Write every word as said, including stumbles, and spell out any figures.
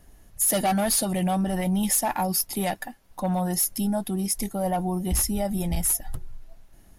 Se ganó el sobrenombre de Niza austríaca, como destino turístico de la burguesía vienesa.